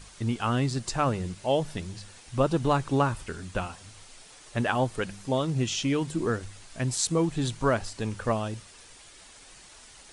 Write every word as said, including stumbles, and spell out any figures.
In the eyes Italian all things but a black laughter died. And Alfred flung his shield to earth, and smote his breast, and cried,